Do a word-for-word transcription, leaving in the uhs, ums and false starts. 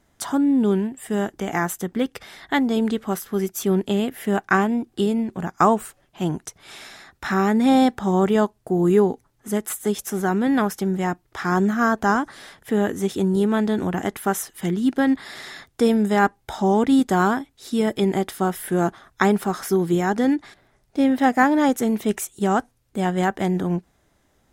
첫눈 für der erste Blick, an dem die Postposition 에 für an, in oder auf hängt. 반해버렸고요 setzt sich zusammen aus dem Verb 반하다 für sich in jemanden oder etwas verlieben, dem Verb 버리다 hier in etwa für einfach so werden, dem Vergangenheitsinfix j, der Verbendung